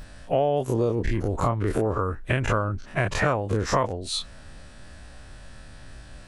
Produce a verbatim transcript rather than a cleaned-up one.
All the little people come before her in turn and tell their troubles.